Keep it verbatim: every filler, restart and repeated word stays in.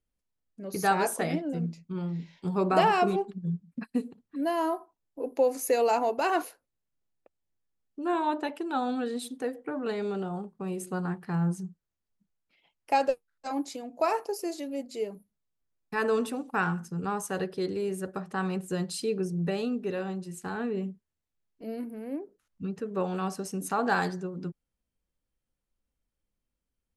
no E dava saco, nem certo. lembro. Não, não roubava comida, Dava. não. Não, o povo seu lá roubava? Não, até que não. A gente não teve problema, não, com isso lá na casa. Cada um tinha um quarto ou vocês dividiam? Cada um tinha um quarto. Nossa, era aqueles apartamentos antigos, bem grandes, sabe? Uhum. Muito bom. Nossa, eu sinto saudade do, do